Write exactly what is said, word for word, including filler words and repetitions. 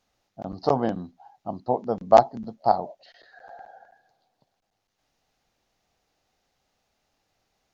and thumb him and put them back in the pouch.